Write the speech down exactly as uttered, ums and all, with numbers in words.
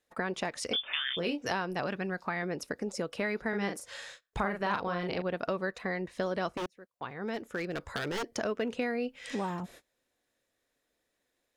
background checks. Um, that would have been requirements for concealed carry permits. Part of that one, it would have overturned Philadelphia's requirement for even a permit to open carry. Wow.